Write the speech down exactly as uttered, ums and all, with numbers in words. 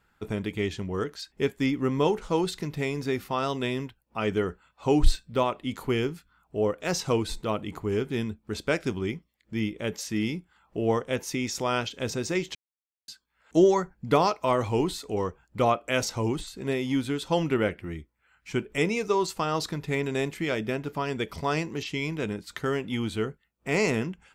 authentication works. If the remote host contains a file named either host.equiv or shost.equiv in, respectively, the etc or etc slash ssh, or .rhosts or .shosts in a user's home directory. Should any of those files contain an entry identifying the client machine and its current user, and